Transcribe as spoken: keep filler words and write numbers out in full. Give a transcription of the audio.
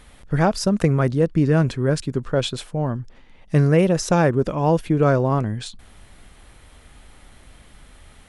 Perhaps something might yet be done to rescue the precious form, and lay it aside with all futile honors.